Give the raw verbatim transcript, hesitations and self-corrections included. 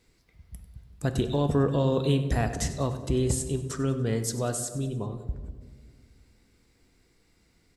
But the overall impact of these improvements was minimal.